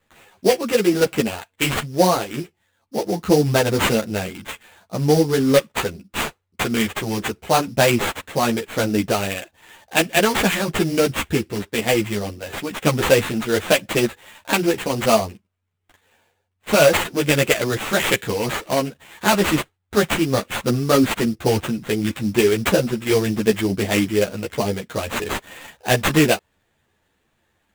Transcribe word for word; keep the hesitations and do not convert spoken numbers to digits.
What we're going to be looking at is why what we'll call men of a certain age are more reluctant to move towards a plant-based, climate-friendly diet, and, and also how to nudge people's behaviour on this, which conversations are effective and which ones aren't. First, we're going to get a refresher course on how this is pretty much the most important thing you can do in terms of your individual behaviour and the climate crisis. And to do that,